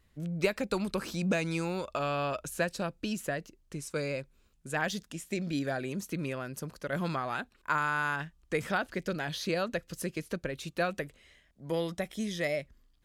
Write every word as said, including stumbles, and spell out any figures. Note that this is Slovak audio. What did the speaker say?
vďaka tomuto chýbaniu uh, začala písať tie svoje zážitky s tým bývalým, s tým milencom, ktorého mala. A ten chlap, keď to našiel, tak v podstate, keď si to prečítal, tak bol taký, že